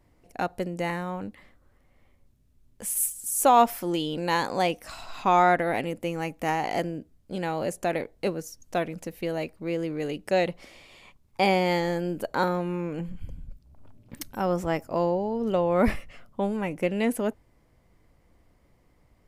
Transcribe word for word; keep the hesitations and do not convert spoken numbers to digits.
up and down softly, not like hard or anything like that. And you know, it started it was starting to feel like really, really good. And um I was like, oh Lord, oh my goodness, what